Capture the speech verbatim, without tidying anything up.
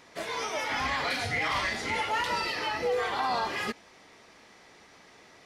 Let's be honest here.